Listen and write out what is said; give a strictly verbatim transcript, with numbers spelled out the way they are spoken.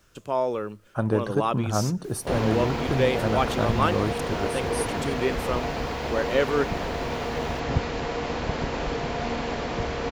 Paul or An der dritten Hand ist eine Lampe mit einer kleinen Leuchte befestigt.